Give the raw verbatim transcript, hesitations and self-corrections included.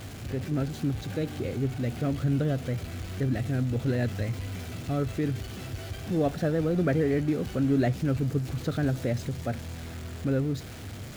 फिर तुम्हारे को समझ चुका है कि जब लड़कियों को अंदर जाता है, जब लड़कियों में बौखला जाता है और फिर वो वापस आता है, बोले तो बैठे रेडी हो, पर जो लड़की है उसको बहुत गुस्सा करने लगता है इसके ऊपर, मतलब उस